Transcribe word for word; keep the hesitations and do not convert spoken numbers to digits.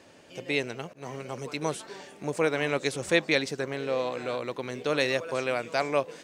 está pidiendo, ¿no? Nos, nos metimos muy fuerte también en lo que es OFEPI, Alicia también lo, lo, lo comentó, la idea es poder levantarlo